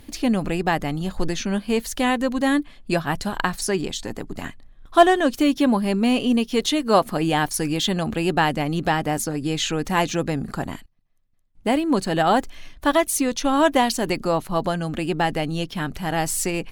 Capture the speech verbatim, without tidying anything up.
که نمره بدنی خودشون رو حفظ کرده بودن یا حتی افزایش داده بودن. حالا نکته‌ای که مهمه اینه که چه گاوهایی افزایش نمره بدنی بعد از زایش رو تجربه میکنن. در این مطالعات فقط سی و چهار درصد گاوها با نمره بدنی کمتر از سه